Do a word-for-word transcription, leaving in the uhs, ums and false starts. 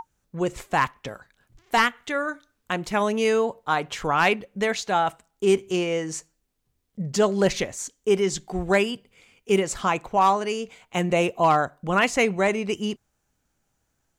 with Factor. Factor, I'm telling you, I tried their stuff. It is delicious. It is great. It is high quality. And they are, when I say ready to eat,